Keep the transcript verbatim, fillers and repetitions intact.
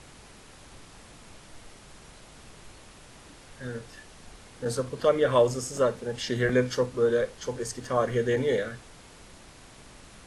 Evet. Mezopotamya havzası zaten hep şehirleri çok böyle çok eski tarihe dayanıyor ya.